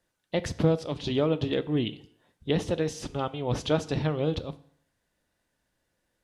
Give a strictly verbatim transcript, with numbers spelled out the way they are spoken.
Experts of geology agree: yesterday's tsunami was just a herald of